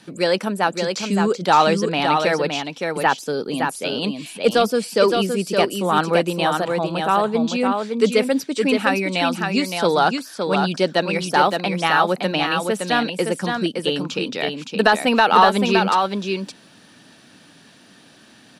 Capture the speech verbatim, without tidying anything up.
It really comes out really to comes out to dollars a manicure, which manicure, which is absolutely, is absolutely insane. insane. It's also so it's also easy to so get salon-worthy nails at home with Olive and June. The difference between how your nails used to look when you did them yourself and now with the Mani system is a complete game changer. The best thing about Olive and June